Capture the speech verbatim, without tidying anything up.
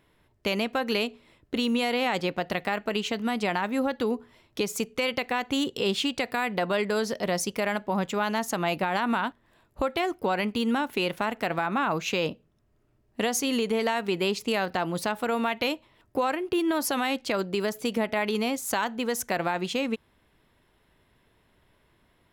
તેને પગલે પ્રીમિયરે આજે પત્રકાર પરિષદમાં જણાવ્યું હતું કે સિત્તેર ટકાથી એંશી ટકા ડબલ ડોઝ રસીકરણ પહોંચવાના સમયગાળામાં હોટેલ ક્વોરન્ટીનમાં ફેરફાર કરવામાં આવશે. રસી લીધેલા વિદેશથી આવતા મુસાફરો માટે ક્વોરન્ટીનનો સમય ચૌદ દિવસથી ઘટાડીને સાત દિવસ કરવા વિશે